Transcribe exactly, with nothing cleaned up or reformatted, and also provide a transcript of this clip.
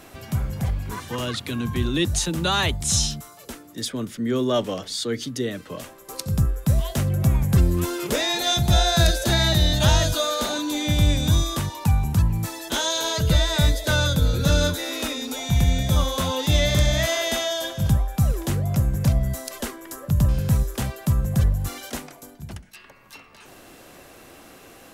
The fire's gonna be lit tonight. This one from your lover, Soaky Damper.